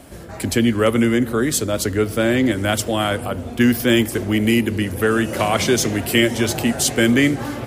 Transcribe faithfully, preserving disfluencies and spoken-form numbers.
continued revenue increase, and that's a good thing. And that's why I do think that we need to be very cautious, and we can't just keep spending